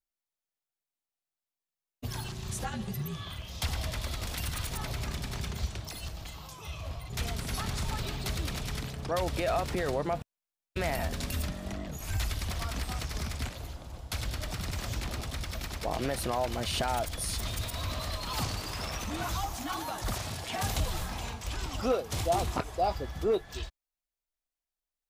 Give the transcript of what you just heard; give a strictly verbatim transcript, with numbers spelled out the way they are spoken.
Stand with me. Bro, get up here. Where my man? Wow, I'm missing all of my shots. Good. That's, that's a good thing.